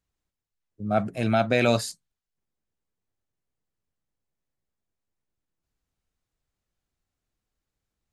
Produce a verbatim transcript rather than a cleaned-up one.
El más, el más veloz.